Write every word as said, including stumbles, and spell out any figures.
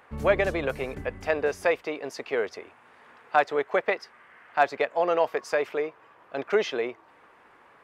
We're going to be looking at tender safety and security, how to equip it, how to get on and off it safely, and crucially,